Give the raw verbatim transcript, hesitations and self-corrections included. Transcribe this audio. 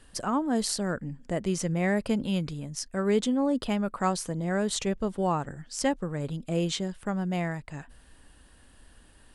It's almost certain that these American Indians originally came across the narrow strip of water separating Asia from America.